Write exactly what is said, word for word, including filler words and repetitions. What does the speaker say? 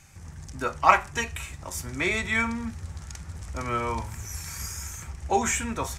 De Arctic, dat is medium. Um, Ocean, dat is